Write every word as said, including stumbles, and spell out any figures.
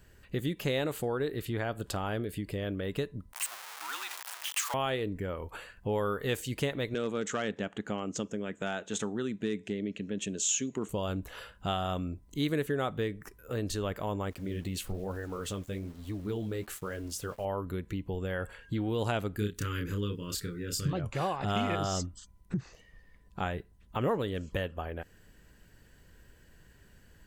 If you can afford it, if you have the time, if you can make it, really try and go. Or if you can't make Nova, try Adepticon, something like that. Just a really big gaming convention is super fun. Um, even if you're not big into like online communities for Warhammer or something, you will make friends. There are good people there. You will have a good time. Hello, Bosco. Yes, I know. My God, um, he is. I I'm normally in bed by now.